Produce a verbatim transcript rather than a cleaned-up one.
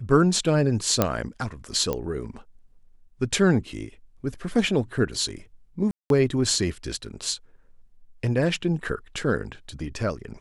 Bernstein and Syme out of the cell room. The turnkey, with professional courtesy, moved away to a safe distance, and Ashton-Kirk turned to the Italian.